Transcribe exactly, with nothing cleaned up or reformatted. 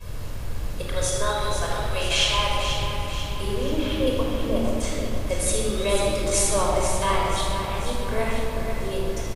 It was marvelous like a grey shadow, a usually object that seemed ready to dissolve as fast as any breath.